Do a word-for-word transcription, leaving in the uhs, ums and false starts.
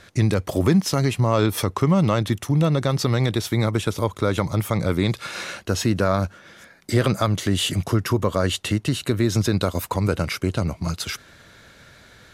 in der Provinz, sage ich mal, verkümmern. Nein, sie tun da eine ganze Menge. Deswegen habe ich es auch gleich am Anfang erwähnt, dass sie da ehrenamtlich im Kulturbereich tätig gewesen sind. Darauf kommen wir dann später nochmal zu sprechen.